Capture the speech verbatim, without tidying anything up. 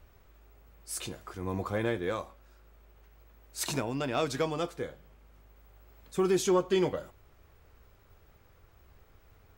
好きな車も買えないでよ、好きな女に会う時間もなくて、それで一生終わっていいのかよ。